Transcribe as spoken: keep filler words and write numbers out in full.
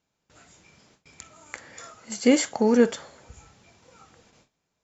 здесь курят